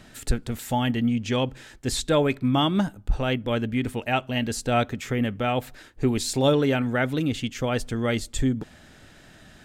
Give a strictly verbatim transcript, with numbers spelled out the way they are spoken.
to, to find a new job. The stoic mum, played by the beautiful Outlander star Katrina Balfe, who is slowly unraveling as she tries to raise two